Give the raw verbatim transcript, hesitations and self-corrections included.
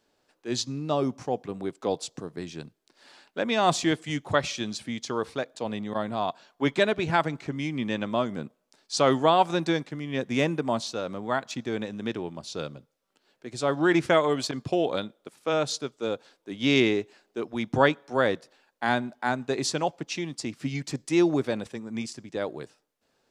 There's no problem with God's provision. Let me ask you a few questions for you to reflect on in your own heart. We're going to be having communion in a moment. So rather than doing communion at the end of my sermon, we're actually doing it in the middle of my sermon. Because I really felt it was important, the first of the, the year, that we break bread and, and that it's an opportunity for you to deal with anything that needs to be dealt with.